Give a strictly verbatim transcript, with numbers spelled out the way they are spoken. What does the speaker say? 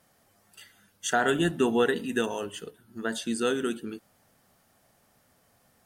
شرایط دوباره ایده‌آل شد و چیزایی رو که می‌خواستم